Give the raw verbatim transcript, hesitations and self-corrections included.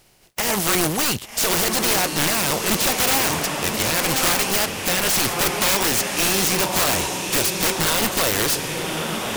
every week. So head to the app now and check it out. If you haven't tried it yet, fantasy football is easy to play. Just pick nine players,